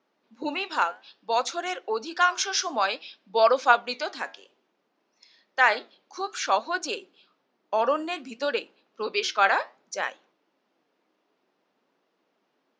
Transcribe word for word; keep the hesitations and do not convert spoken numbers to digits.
ভূমিভাগ বছরের অধিকাংশ সময় বরফাবৃত থাকে, তাই খুব সহজেই অরণ্যের ভিতরে প্রবেশ করা যায়।